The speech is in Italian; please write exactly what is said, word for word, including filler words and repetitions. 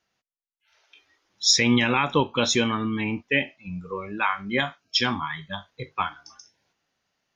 Segnalato occasionalmente in Groenlandia, Giamaica e Panama.